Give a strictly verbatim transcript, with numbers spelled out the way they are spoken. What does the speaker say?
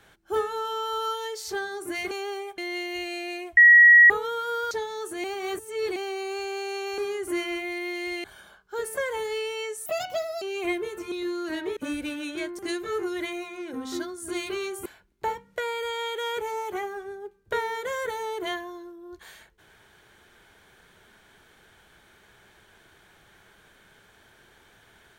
aux Champs-Élysées, aux Champs-Élysées, au soleil, et midi ou à midi, est ce que vous voulez, aux Champs-Élysées.